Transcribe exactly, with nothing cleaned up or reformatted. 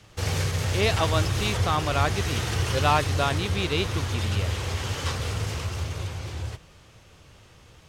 एह् अवंती सामराज दी राजधानी बी रेही चुकी दी ऐ।